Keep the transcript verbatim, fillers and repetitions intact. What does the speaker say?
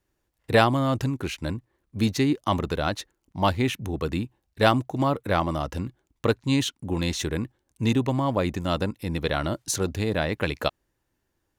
രാമനാഥൻ കൃഷ്ണൻ, വിജയ് അമൃതരാജ്, മഹേഷ് ഭൂപതി, രാംകുമാർ രാമനാഥൻ, പ്രജ്ഞേഷ് ഗുണേശ്വരൻ, നിരുപമ വൈദ്യനാഥൻ എന്നിവരാണ് ശ്രദ്ധേയരായ കളിക്കാർ.